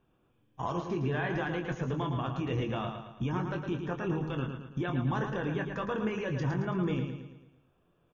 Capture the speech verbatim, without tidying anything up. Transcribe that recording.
और उसके गिराए जाने का सदमा बाकी रहेगा, यहां तक कि कत्ल होकर या मरकर या कब्र में या जहन्नम में